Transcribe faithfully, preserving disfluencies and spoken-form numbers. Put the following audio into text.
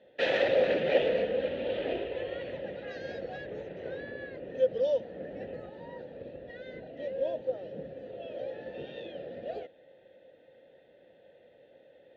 Quebrou? Quebrou, cara.